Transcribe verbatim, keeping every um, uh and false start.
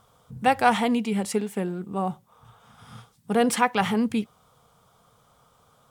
Hvad gør han i de her tilfælde? Hvor, hvordan takler han bil?